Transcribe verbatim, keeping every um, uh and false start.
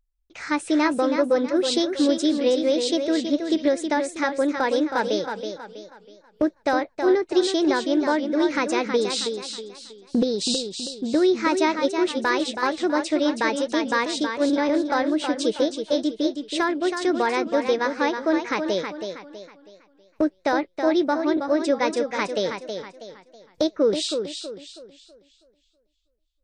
Hasina Bangabandhu Sheikh Mujib railway সেতুর ভিত্তিপ্রস্তর স্থাপন করেন কবে? উত্তর উনত্রিশে নভেম্বর দুই হাজার বিশ। বিশ দুই হাজার একুশ বাইশ অর্থবছরের বাজেটে বার্ষিক উন্নয়ন কর্মসূচিতে এডিপি সর্বোচ্চ বরাদ্দ দেওয়া হয় কোন খাতে? উত্তর পরিবহন ও যোগাযোগ খাতে। একুশ